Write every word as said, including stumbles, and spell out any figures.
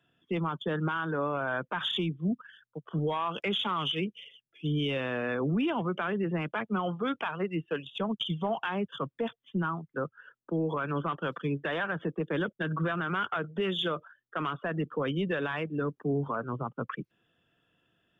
éventuellement là euh, par chez vous pour pouvoir échanger. Puis euh, oui, on veut parler des impacts, mais on veut parler des solutions qui vont être pertinentes là, pour euh, nos entreprises. D'ailleurs, à cet effet-là, notre gouvernement a déjà commencé à déployer de l'aide là, pour euh, nos entreprises.